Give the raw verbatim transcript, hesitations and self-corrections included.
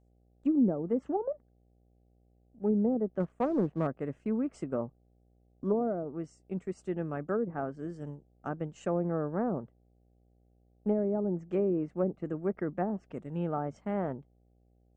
You know this woman? We met at the farmer's market a few weeks ago. Laura was interested in my birdhouses, and I've been showing her around. Mary Ellen's gaze went to the wicker basket in Eli's hand.